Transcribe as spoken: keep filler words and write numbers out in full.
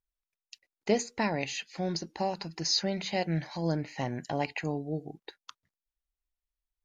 This parish forms a part of the Swineshead and Holland Fen electoral ward.